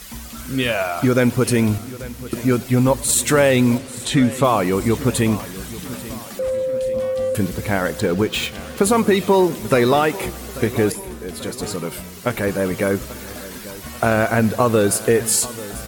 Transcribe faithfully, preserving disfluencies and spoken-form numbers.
Yeah. You're then putting, you're you're not straying too far. You're you're putting into the character, which for some people they like because it's just a sort of okay, there we go, uh, and others it's